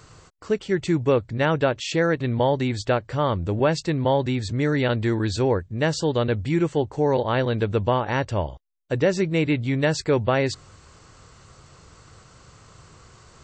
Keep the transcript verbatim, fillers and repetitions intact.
Click here to book now. Sheraton Maldives dot com. The Westin Maldives Miriandu Resort, nestled on a beautiful coral island of the Ba Atoll, a designated UNESCO bias